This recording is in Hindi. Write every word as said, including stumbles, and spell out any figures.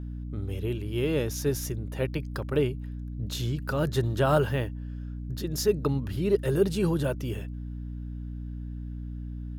मेरे लिए ऐसे सिंथेटिक कपड़े जी का जंजाल हैं जिनसे गंभीर एलर्जी हो जाती है।